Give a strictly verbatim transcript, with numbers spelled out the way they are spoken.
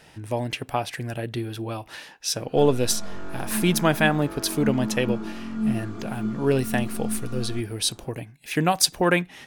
and volunteer pastoring that I do as well. So all of this uh, feeds my family, puts food on my table, and I'm really thankful for those of you who are supporting. If you're not supporting,